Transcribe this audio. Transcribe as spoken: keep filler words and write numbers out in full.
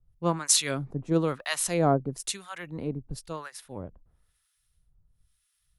Well, monsieur, the jeweler of S A R gives two hundred eighty pistoles for it.